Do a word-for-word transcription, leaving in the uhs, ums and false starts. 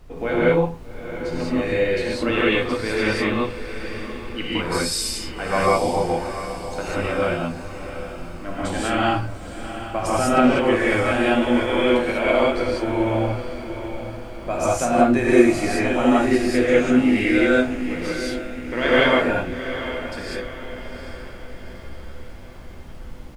Juego, es un proyecto que estoy haciendo y pues ahí va poco a poco, saliendo adelante. Me emociona bastante porque realmente me todo lo que grabo, entonces hubo bastante difícil, más difícil que en mi vida, pues, pero ahí va quedando.